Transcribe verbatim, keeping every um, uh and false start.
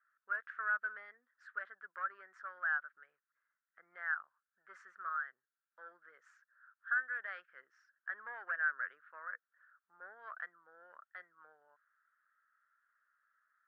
Worked for other men, sweated the body and soul out of me. And now, this is mine. All this. Hundred acres. And more when I'm ready for it. More and more and more.